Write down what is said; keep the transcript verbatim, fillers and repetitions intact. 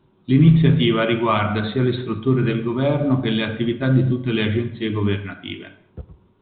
L'iniziativa riguarda sia le strutture del governo che le attività di tutte le agenzie governative.